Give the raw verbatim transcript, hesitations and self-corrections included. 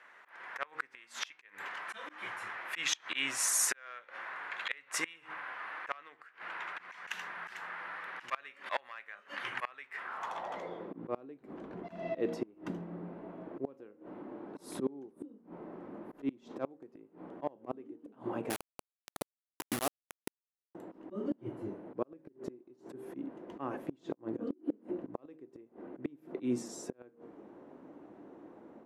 Tavuketi is chicken. Tavuketi. Fish is uh, eti. Tanuk. Balik. Oh my god. Balik. Balik. Eti. Water. Soup. Fish. Tavuketi. Oh, balik eti. Oh my god. Balik eti is the fish. Ah, fish. Oh my god. Balik eti. Beef is. Uh,